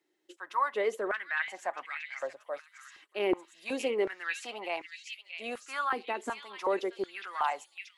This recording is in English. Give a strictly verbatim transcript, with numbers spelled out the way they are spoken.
for Georgia is the running backs, except for Brock Bowers, of course, and using them in the receiving game. Do you feel like that's something Georgia can utilize